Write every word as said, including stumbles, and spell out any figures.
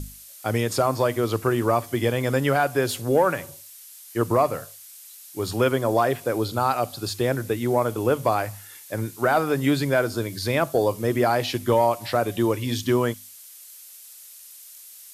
I mean, it sounds like it was a pretty rough beginning. And then you had this warning. Your brother was living a life that was not up to the standard that you wanted to live by. And rather than using that as an example of maybe I should go out and try to do what he's doing,